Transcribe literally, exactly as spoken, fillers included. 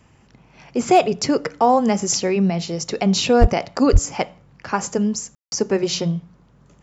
It said it took all necessary measures to ensure that goods had customs supervision.